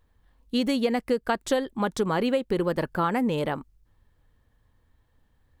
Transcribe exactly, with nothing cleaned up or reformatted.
இது எனக்கு கற்றல் மற்றும் அறிவைப் பெறுவதற்கான நேரம்.